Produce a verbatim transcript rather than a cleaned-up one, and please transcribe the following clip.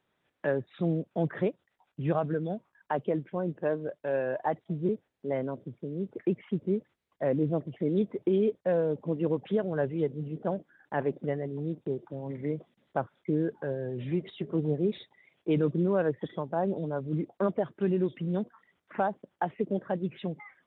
euh, sont ancrés durablement, à quel point ils peuvent euh, attiser la haine antisémite, exciter euh, les antisémites et euh, conduire au pire. On l'a vu il y a dix-huit ans avec Ilan Halimi qui a été enlevé parce que euh, juif supposé riche. Et donc nous, avec cette campagne, on a voulu interpeller l'opinion face à ces contradictions.